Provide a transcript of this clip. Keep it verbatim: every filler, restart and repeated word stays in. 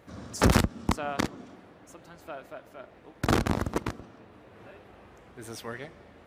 It's, uh, sometimes for, for, for oh. Is this working?